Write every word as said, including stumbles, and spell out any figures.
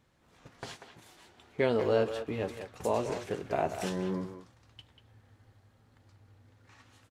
Here on the left, we have the closet for the bathroom.